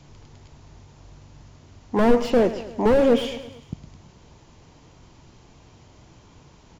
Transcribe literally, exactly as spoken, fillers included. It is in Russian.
Молчать можешь?